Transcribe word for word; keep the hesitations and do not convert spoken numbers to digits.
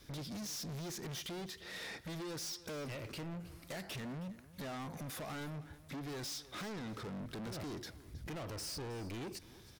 ist, wie es entsteht, wie wir es äh, erkennen, erkennen, ja, und vor allem, wie wir es heilen können, denn das ja. geht. Genau, das äh, geht.